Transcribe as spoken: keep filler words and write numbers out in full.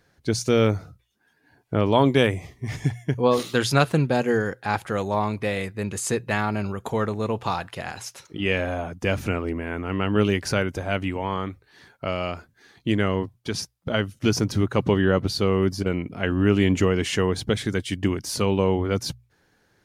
just a, a long day. Well, there's nothing better after a long day than to sit down and record a little podcast. Yeah, definitely, man. I'm I'm really excited to have you on. Uh, you know, just I've listened to a couple of your episodes and I really enjoy the show, especially that you do it solo. That's